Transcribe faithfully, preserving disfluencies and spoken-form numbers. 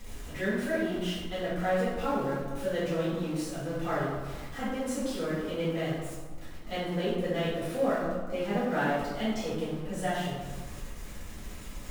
A room for each and a private parlor for the joint use of the party had been secured in advance, and late the night before they had arrived and taken possession.